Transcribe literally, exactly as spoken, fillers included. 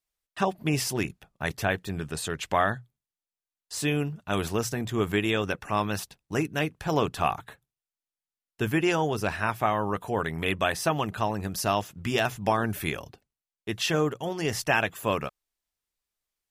Help me sleep, I typed into the search bar. Soon, I was listening to a video that promised late-night pillow talk. The video was a half-hour recording made by someone calling himself B F Barnfield. It showed only a static photo.